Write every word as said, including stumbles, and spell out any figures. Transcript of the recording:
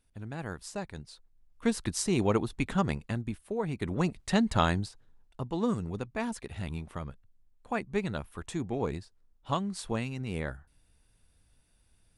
In a matter of seconds, Chris could see what it was becoming, and before he could wink ten times, a balloon with a basket hanging from it, quite big enough for two boys, hung swaying in the air.